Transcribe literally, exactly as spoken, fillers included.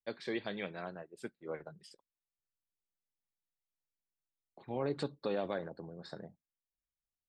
役所違反にはならないですって言われたんですよ。これちょっとやばいなと思いましたね。